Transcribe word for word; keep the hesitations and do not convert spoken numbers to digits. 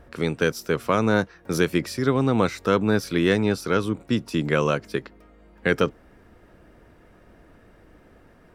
Квинтет Стефана зафиксировано масштабное слияние сразу пяти галактик. Этот